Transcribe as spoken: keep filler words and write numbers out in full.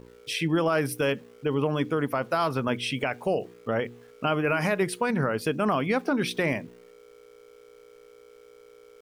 she realized that there was only thirty-five thousand, like she got cold, right? And I, and I had to explain to her, I said, no, no, you have to understand.